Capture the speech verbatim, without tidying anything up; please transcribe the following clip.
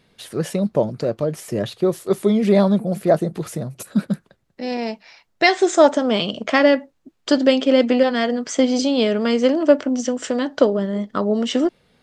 Você tem um ponto, é, pode ser. Acho que eu, eu fui ingênuo em confiar cem por cento. É, pensa só também, cara, tudo bem que ele é bilionário, e não precisa de dinheiro, mas ele não vai produzir um filme à toa, né? Algum motivo.